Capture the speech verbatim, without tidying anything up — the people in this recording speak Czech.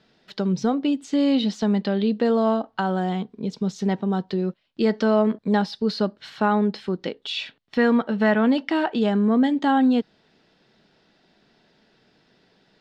v tom zombíci, že se mi to líbilo, ale nic moc si nepamatuju. Je to na způsob found footage. Film Veronika je momentálně